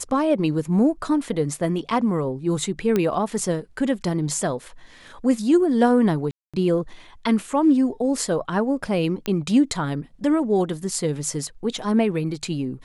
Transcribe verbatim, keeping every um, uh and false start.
inspired me with more confidence than the Admiral, your superior officer, could have done himself. With you alone I wish to deal, and from you also I will claim, in due time, the reward of the services which I may render to you.